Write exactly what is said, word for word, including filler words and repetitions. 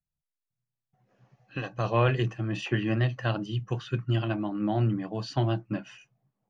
La parole est à Monsieur Lionel Tardy, pour soutenir l'amendement numéro cent vingt-neuf.